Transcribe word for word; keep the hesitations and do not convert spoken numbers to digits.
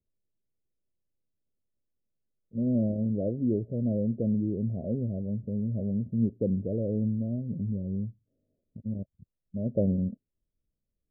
Đúng rồi, lỡ ví dụ sau này em cần gì em hỏi thì họ vẫn sẽ họ vẫn sẽ nhiệt tình trả lời em, đó, dạng vậy. Đúng rồi, nó còn